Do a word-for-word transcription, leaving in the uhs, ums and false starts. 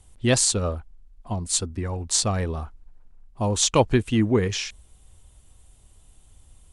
"Yes, sir," answered the old sailor. "I'll stop if you wish."